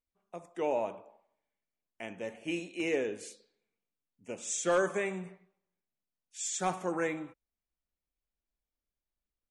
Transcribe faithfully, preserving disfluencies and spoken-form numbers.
of God, and that he is the serving, suffering,